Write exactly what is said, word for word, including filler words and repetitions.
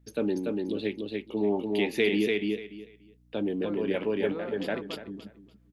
también, también, no sé, no sé, como, como qué serie, serie también me podría, podría recomendar.